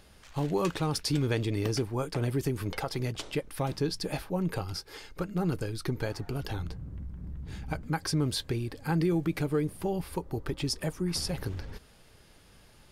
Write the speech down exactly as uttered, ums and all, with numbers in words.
Our world-class team of engineers have worked on everything from cutting-edge jet fighters to F one cars, but none of those compare to Bloodhound. At maximum speed, Andy will be covering four football pitches every second.